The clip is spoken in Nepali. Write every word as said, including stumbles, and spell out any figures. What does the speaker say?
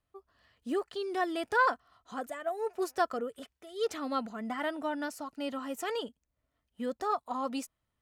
यो किन्डलले त हजारौँ पुस्तकहरू एकै ठाउँमा भण्डारण गर्न सक्ने रहेछ नि। यो त अविश्